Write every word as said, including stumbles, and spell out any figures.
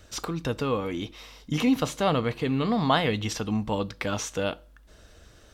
Ascoltatori, il che mi fa strano perché non ho mai registrato un podcast.